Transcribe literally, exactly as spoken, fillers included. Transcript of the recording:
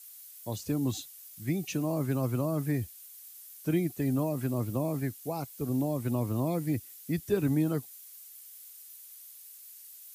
Nós temos vinte e nove noventa e nove, trinta e nove noventa e nove, quarenta e nove noventa e nove e termina